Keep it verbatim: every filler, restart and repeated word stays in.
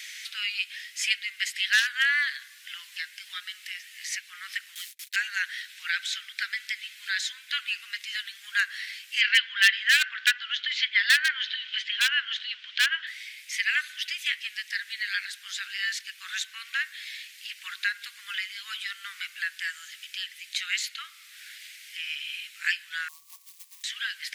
Estoy siendo investigada, lo que antiguamente se conoce como imputada, por absolutamente ningún asunto, ni he cometido ninguna irregularidad, por tanto no estoy señalada, no estoy investigada, no estoy imputada. Será la justicia quien determine las responsabilidades que correspondan y, por tanto, como le digo, yo no me he planteado dimitir. Dicho esto, eh, hay una censura que está